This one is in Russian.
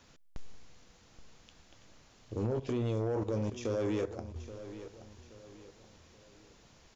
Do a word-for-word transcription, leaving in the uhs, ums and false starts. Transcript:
внутренние органы человека